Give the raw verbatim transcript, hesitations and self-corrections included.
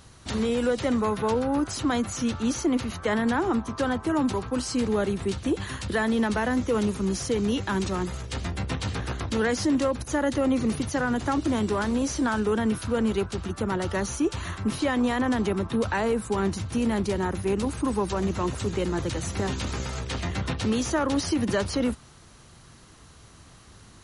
Ny lohatenim-baovao tsy maintsy isy ny fifidianana amin'ity taona telo amby roapolo sy roa arivo ity raha ny nambarany teo anivon'ny seny androany. Noraisin'ireo mpitsara teo anivon'ny fitsarana tampony androany sy nanoloana ny filohan'ny Repoblika Malagasy ny fianianana Andriamatoa Ay Voandritina Andrianarivelo filoha-vaovaon'ny Banque Fodeny Madagasikara. Misa roa sy fijato sy arivo